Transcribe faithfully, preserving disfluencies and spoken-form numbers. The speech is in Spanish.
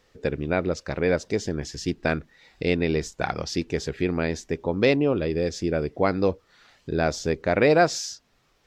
terminar las carreras que se necesitan en el estado. Así que se firma este convenio. La idea es ir adecuando las eh, carreras